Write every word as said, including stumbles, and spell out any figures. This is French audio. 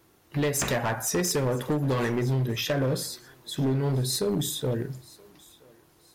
L'escaracée se retrouve dans les maisons de Chalosse sous le nom de Sousol.